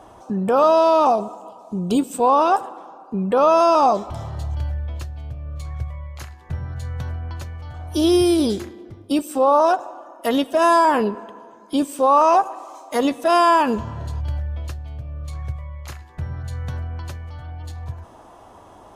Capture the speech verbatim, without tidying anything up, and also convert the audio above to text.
dog. D for dog. E. E for elephant. E for elephant.